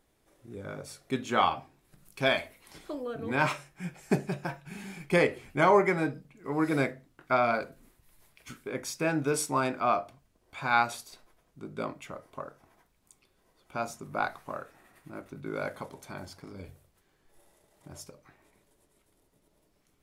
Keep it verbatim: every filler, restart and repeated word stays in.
Yes, good job. Okay. A little. Now, okay. Now we're gonna we're gonna uh, extend this line up past the dump truck part, past the back part. I have to do that a couple times because I messed up.